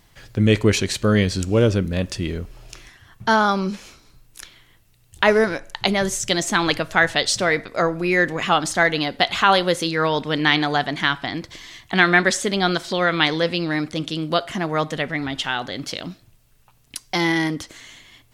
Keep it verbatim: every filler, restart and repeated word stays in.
the Make-A-Wish experiences, what has it meant to you? Um, I remember, I know this is going to sound like a far-fetched story or weird how I'm starting it, but Hallie was a year old when nine eleven happened. And I remember sitting on the floor of my living room thinking, what kind of world did I bring my child into? And